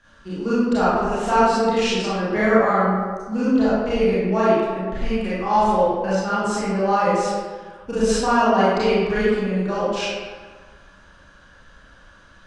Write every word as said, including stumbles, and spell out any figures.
He looped up with a thousand dishes on her bare arm, looped up big and white and pink and awful as Mount Saint Elias, with a smile like day breaking in a gulch.